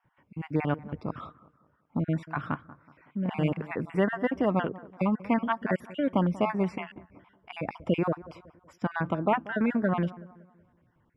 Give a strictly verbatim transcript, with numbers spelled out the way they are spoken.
נגיע לא בטוח. ממש ככה. וזה מביא אותי, אבל גם כן רק להזכיר את הנושא הזה של הטיות. זאת אומרת, הרבה פעמים גם אנשים